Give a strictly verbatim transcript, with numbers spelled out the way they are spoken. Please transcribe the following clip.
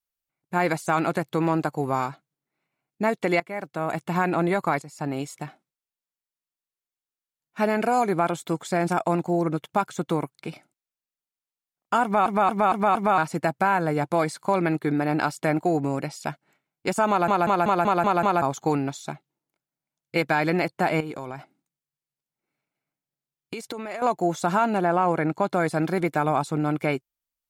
Päivässä on otettu monta kuvaa. Näyttelijä kertoo, että hän on jokaisessa niistä. Hänen roolivarustukseensa on kuulunut paksu turkki. Arvaa, arvaa, arvaa, arvaa, arvaa sitä päälle ja pois kolmenkymmenen asteen kuumuudessa ja samalla mala, mala, mala, mala, mala, malauskunnossa. Epäilen, että ei ole. Istumme elokuussa Hannele Laurin kotoisen rivitaloasunnon keittiössä.